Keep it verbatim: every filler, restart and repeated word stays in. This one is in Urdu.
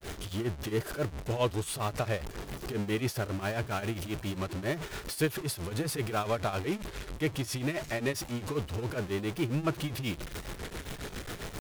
یہ دیکھ کر بہت غصہ آتا ہے کہ میری سرمایہ کاری کی قیمت میں صرف اس وجہ سے گراوٹ آ گئی کہ کسی نے این ایس ای کو دھوکہ دینے کی ہمت کی تھی۔